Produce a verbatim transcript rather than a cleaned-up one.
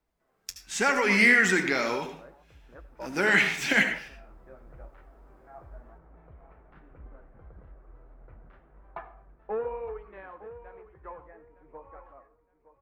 Several years ago, uh, there, there,